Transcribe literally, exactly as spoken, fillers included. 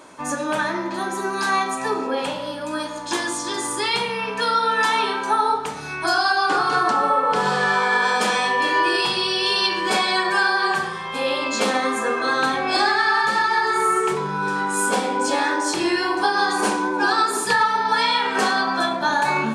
Someone comes and lights the way with just a single ray of hope. Oh, I believe there are angels among us, sent down to us from somewhere up above.